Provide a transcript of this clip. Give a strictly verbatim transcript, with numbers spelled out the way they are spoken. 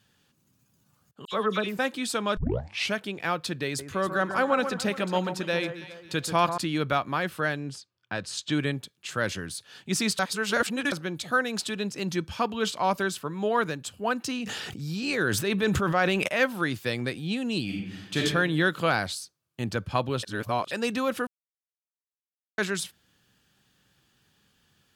Hello, everybody. Thank you so much for checking out today's program. I wanted to take a moment today to talk to you about my friends at Student Treasures. You see, Student Treasures has been turning students into published authors for more than twenty years. They've been providing everything that you need to turn your class into published thoughts, and they do it for Treasures.